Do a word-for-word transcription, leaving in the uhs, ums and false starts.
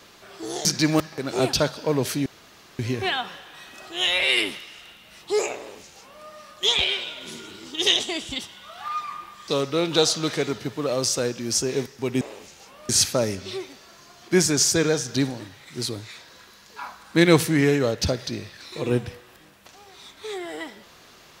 This demon can attack all of you here. So don't just look at the people outside. You say everybody is fine. This is a serious demon. This one. Many of you here, you are attacked here already.